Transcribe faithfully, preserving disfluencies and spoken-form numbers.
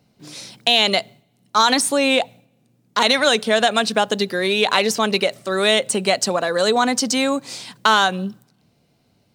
And honestly, I didn't really care that much about the degree. I just wanted to get through it to get to what I really wanted to do. Um,